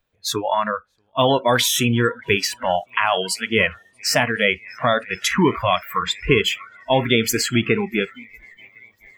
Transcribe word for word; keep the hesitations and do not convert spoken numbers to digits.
So we'll honor all of our senior baseball Owls. Again, Saturday prior to the two o'clock first pitch. All the games this weekend will be